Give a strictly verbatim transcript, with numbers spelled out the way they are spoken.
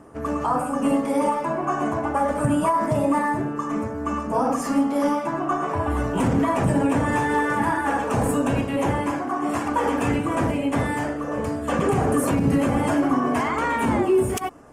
और फूड है पर कुड़िया देना बहुत स्वीट है इतना थोड़ा फूड है पर कुड़िया देना बहुत स्वीट है।